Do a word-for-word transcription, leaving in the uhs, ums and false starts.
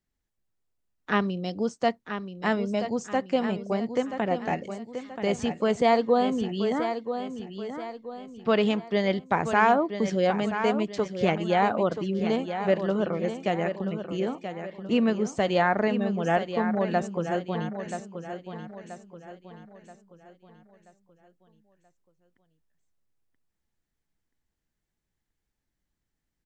A mí me gusta, a mí me a mí me gusta que me cuenten para tales. Entonces, si fuese algo de mi vida, por ejemplo, en el pasado, pues obviamente me choquearía horrible ver los errores que haya cometido y me gustaría rememorar como las cosas bonitas.